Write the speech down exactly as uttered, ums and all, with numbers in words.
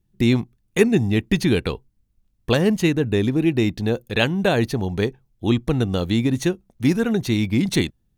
Team എന്നെ ഞെട്ടിച്ചു കേട്ടോ! പ്ലാൻ ചെയ്ത ഡെലിവറി ഡേറ്റിന് രണ്ടാഴ്ച മുമ്പേ ഉൽപ്പന്നം നവീകരിച്ച് വിതരണം ചെയ്യുകയും ചെയ്തു.